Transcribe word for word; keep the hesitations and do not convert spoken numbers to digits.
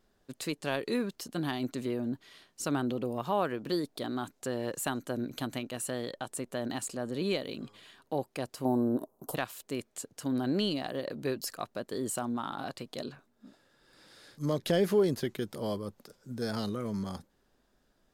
twittrar ut den här intervjun som ändå då har rubriken att eh, Centern kan tänka sig att sitta i en S-ledd regering och att hon kraftigt tonar ner budskapet i samma artikel. Man kan ju få intrycket av att det handlar om att